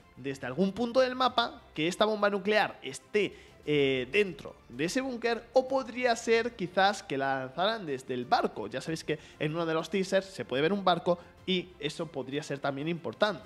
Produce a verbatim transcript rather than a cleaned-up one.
desde algún punto del mapa que esta bomba nuclear esté eh, dentro de ese búnker, o podría ser quizás que la lanzaran desde el barco. Ya sabéis que en uno de los teasers se puede ver un barco y eso podría ser también importante.